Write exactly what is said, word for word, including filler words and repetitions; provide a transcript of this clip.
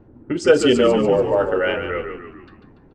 Who says you know more, Mark or Andrew?